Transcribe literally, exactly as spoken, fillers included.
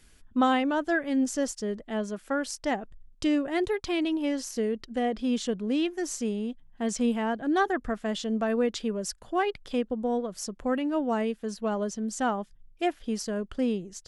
My mother insisted, as a first step to entertaining his suit, that he should leave the sea, as he had another profession by which he was quite capable of supporting a wife as well as himself, if he so pleased.